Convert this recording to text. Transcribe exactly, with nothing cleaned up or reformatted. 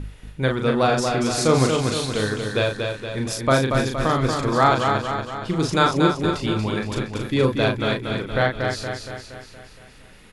Nevertheless, he was so much disturbed that, in spite of his promise to Roger, he was not with the team when it took the field that night for the practice.